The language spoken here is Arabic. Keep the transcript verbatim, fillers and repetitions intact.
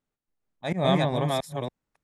ايوه يا عم، انا رحت